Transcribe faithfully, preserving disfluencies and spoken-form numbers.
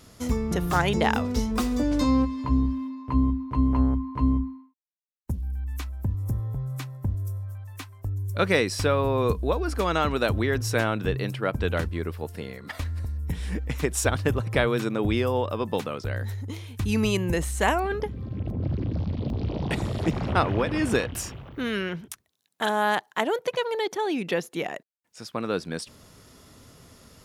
to find out. Okay, so what was going on with that weird sound that interrupted our beautiful theme? It sounded like I was in the wheel of a bulldozer. You mean the sound? Yeah, what is it? Hmm. Uh, I don't think I'm going to tell you just yet. Is this one of those mysteries?